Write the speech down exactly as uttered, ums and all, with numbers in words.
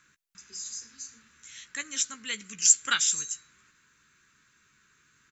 конечно блядь будешь спрашивать